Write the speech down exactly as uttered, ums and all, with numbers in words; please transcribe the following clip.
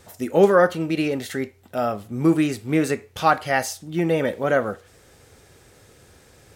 the overarching media industry of movies, music, podcasts, you name it, whatever.